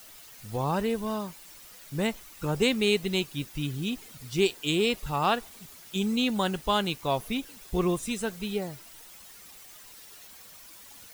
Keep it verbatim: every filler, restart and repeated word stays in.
वाह रे वाह्! में कदें मेद नेईं कीती ही जे एह् थाह्‌र इन्नी मनभानी कॉफी परोसी सकदी ऐ।